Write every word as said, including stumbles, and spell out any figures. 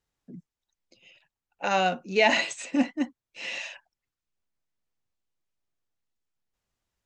Uh, yes.